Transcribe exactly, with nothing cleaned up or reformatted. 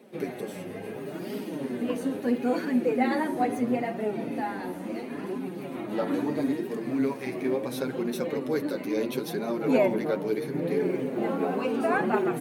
Eso estoy todo enterada. ¿Cuál sería la pregunta? La pregunta que te formulo es qué va a pasar con esa propuesta que ha hecho el Senado de la República al Poder Ejecutivo. La propuesta va a pasar.